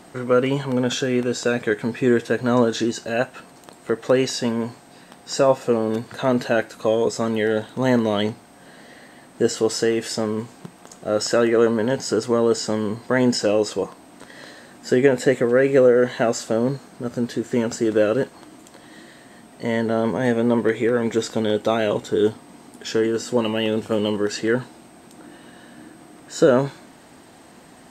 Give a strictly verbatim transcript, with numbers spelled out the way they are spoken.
Everybody, I'm going to show you this Acker Computer Technologies app for placing cell phone contact calls on your landline. This will save some uh, cellular minutes as well as some brain cells. Well, so you're going to take a regular house phone, nothing too fancy about it, and um, I have a number here I'm just going to dial to show you. This is one of my own phone numbers here. So